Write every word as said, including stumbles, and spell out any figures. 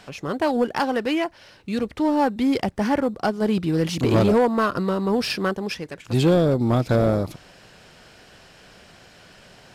معناتها والاغلبيه يربطوها بالتهرب الضريبي ولا الجبائي اللي هو ما ماهوش معناتها مش هيك ديجا معناتها